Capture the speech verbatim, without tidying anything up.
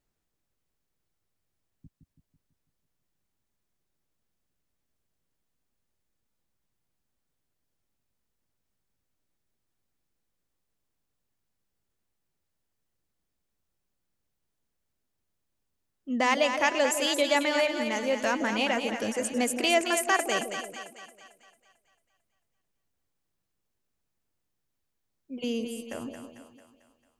Dale, Carlos, sí, yo ya me voy al gimnasio de todas maneras, entonces me escribes más tarde. Listo.